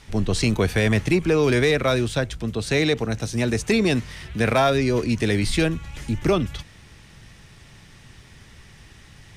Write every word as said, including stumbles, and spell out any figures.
punto cinco F M, doble u doble u doble u punto radio usach punto c l, por nuestra señal de streaming de radio y televisión, y pronto